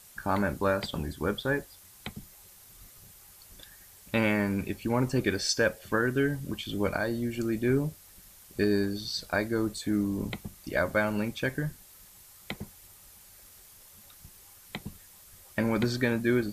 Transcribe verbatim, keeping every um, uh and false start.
comment blast on these websites. And if you want to take it a step further, which is what I usually do, is I go to the outbound link checker, and what this is going to do is